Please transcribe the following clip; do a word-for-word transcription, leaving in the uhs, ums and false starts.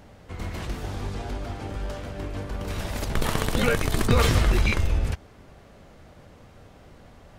Ready to go.